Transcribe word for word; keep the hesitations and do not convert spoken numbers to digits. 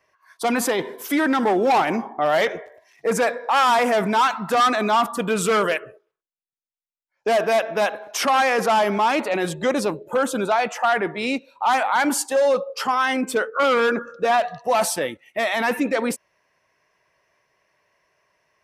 So I'm going to say fear number one, all right, is that I have not done enough to deserve it. That, that, that try as I might, and as good as a person as I try to be, I, I'm still trying to earn that blessing. And, and I think that we